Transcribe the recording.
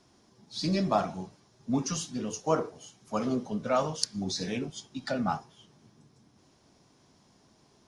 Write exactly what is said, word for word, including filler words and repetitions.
Sin embargo, muchos de los cuerpos fueron encontrados muy serenos y calmados.